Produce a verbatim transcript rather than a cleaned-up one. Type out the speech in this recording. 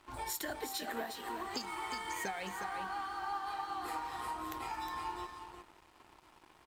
Stop it, Chikara. Sorry, sorry.